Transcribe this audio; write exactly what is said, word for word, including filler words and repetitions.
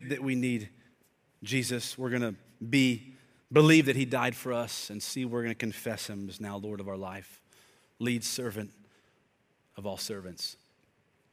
that we need Jesus. We're going to be, believe that he died for us, and see we're going to confess him as now Lord of our life, lead servant of all servants.